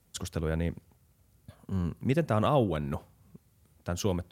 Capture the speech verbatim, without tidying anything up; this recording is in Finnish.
keskusteluja, niin mm, miten tämä on auennut tämän